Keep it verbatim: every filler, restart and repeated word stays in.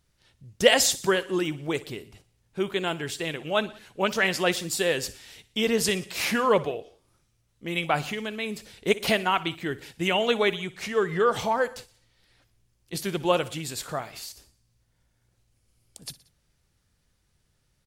Desperately wicked. Who can understand it? One, one translation says, it is incurable. Meaning by human means, it cannot be cured. The only way to you cure your heart is through the blood of Jesus Christ. It's